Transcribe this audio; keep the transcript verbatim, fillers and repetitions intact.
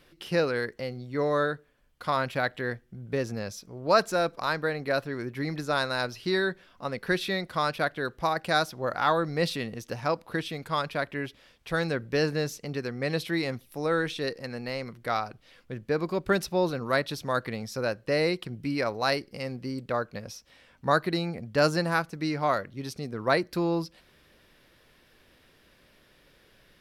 killer in your contractor business. What's up? I'm Brandon Guthrie with Dream Design Labs here on the Christian Contractor Podcast, where our mission is to help Christian contractors turn their business into their ministry and flourish it in the name of God with biblical principles and righteous marketing so that they can be a light in the darkness. Marketing doesn't have to be hard. You just need the right tools